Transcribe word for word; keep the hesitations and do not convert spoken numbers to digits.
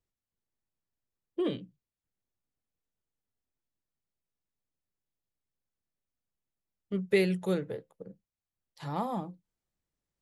Hmm. बिल्कुल बिल्कुल। हाँ।